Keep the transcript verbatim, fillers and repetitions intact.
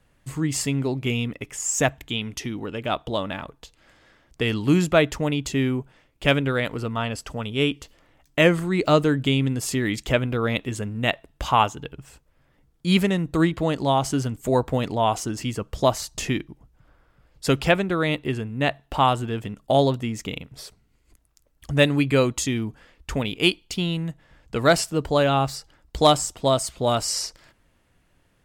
every single game except game two where they got blown out. They lose by twenty-two. Kevin Durant was a minus twenty-eight. Every other game in the series, Kevin Durant is a net positive. Even in three-point losses and four-point losses, he's a plus two. So Kevin Durant is a net positive in all of these games. Then we go to twenty eighteen, the rest of the playoffs, plus, plus, plus.